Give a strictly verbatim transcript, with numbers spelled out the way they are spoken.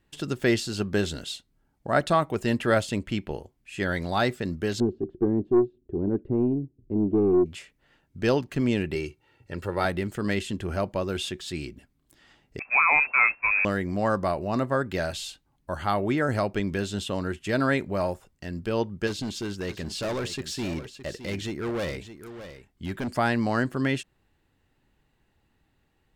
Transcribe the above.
to the Faces of Business, where I talk with interesting people, sharing life and business experiences to entertain, engage, build community, and provide information to help others succeed. If you're learning more about one of our guests or how we are helping business owners generate wealth and build businesses they can sell or succeed at Exit Your Way, you can find more information